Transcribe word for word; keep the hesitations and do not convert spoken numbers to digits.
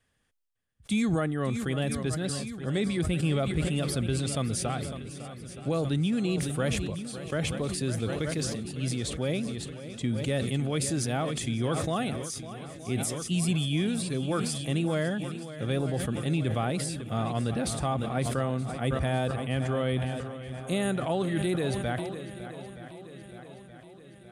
Do you run your own freelance business? Or maybe you're thinking about picking up some business on the side? Well, then you need FreshBooks. FreshBooks is the quickest and easiest way to get invoices out to your clients. It's easy to use. It works anywhere, available from any device, uh, on the desktop, iPhone, iPad, Android, and all of your data is backed